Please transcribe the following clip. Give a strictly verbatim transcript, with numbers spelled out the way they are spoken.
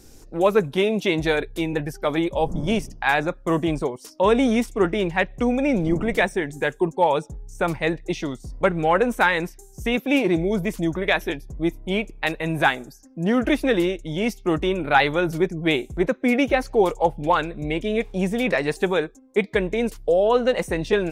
was a game changer in the discovery of yeast as a protein source. Early yeast protein had too many nucleic acids that could cause some health issues. But modern science safely removes these nucleic acids with heat and enzymes. Nutritionally, yeast protein rivals with whey. With a P D C A S score of one, making it easily digestible, it contains all the essential